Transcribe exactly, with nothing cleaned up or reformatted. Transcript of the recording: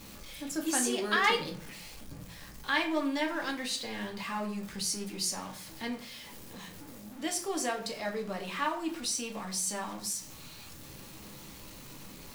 That's a you funny see, word I, to me. I will never understand how you perceive yourself. And this goes out to everybody. How we perceive ourselves